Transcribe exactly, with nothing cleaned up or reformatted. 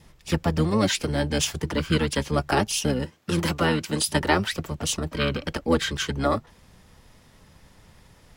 Я подумала, что надо сфотографировать эту локацию и добавить в Инстаграм, чтобы вы посмотрели. Это очень чудно.